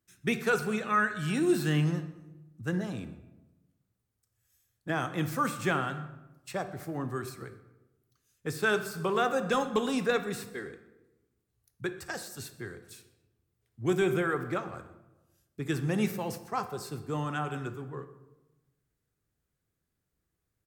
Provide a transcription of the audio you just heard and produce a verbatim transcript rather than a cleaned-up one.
because we aren't using the name. Now, in First John chapter four and verse three, it says, "Beloved, don't believe every spirit, but test the spirits, whether they're of God, because many false prophets have gone out into the world."